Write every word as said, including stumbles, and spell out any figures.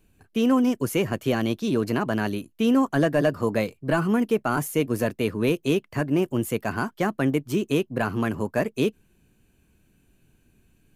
तीनों ने उसे हथियाने की योजना बना ली। तीनों अलग अलग हो गए। ब्राह्मण के पास से गुजरते हुए एक ठग ने उनसे कहा, क्या पंडित जी एक ब्राह्मण होकर एक